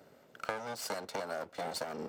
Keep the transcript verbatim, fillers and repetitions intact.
Carlos Santana appears on